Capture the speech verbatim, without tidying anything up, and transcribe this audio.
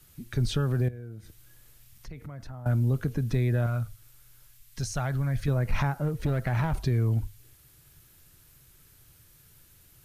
conservative, take my time, look at the data, decide when I feel like ha- feel like I have to,